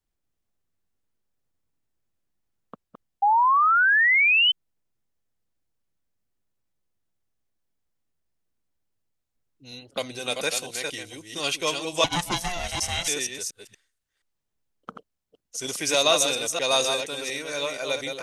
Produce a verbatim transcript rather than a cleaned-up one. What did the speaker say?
Hum, tá me dando até fome aqui, viu? Não, acho que eu, eu vou fazer essa receita. Se não fizer a lasanha, porque a lasanha também ela, ela é bem